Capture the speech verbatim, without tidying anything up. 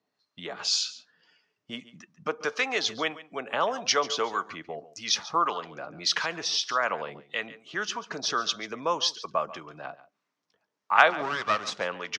Yes. He, but the thing is, when, when Alan jumps over people, he's hurdling them. He's kind of straddling. And here's what concerns me the most about doing that. I worry about his family